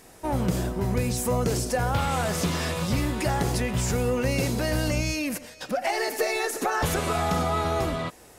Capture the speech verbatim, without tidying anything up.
Reach for the stars, you got to truly believe, but anything is possible.